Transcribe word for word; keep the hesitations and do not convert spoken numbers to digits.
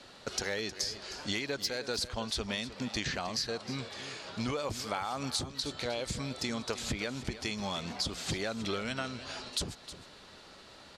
Trade jederzeit als Konsumenten die Chance hätten, nur auf Waren zuzugreifen, die unter fairen Bedingungen, zu fairen Löhnen, zu